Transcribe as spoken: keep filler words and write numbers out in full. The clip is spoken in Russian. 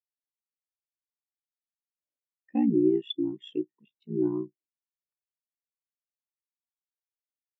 Конечно, ошибка стена.